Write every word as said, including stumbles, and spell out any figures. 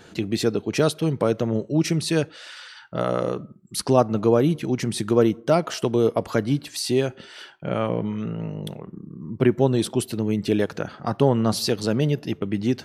В этих беседах участвуем, поэтому учимся э, складно говорить, учимся говорить так, чтобы обходить все э, препоны искусственного интеллекта. А то он нас всех заменит и победит